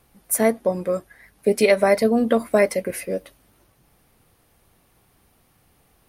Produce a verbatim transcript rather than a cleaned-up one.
Zeitbombe wird die Erweiterung doch weitergeführt.